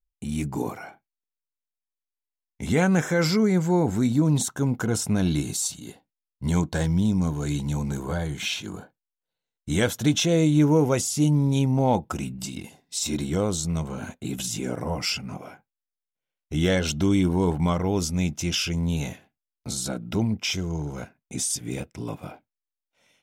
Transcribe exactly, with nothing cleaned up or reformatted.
Егора. Я нахожу его в июньском краснолесье, неутомимого и неунывающего. Я встречаю его в осенней мокриди, серьезного и взъерошенного. Я жду его в морозной тишине, задумчивого и светлого.